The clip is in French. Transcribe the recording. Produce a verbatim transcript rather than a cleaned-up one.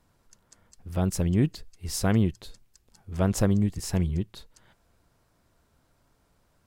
vingt-cinq minutes et cinq minutes. vingt-cinq minutes et cinq minutes.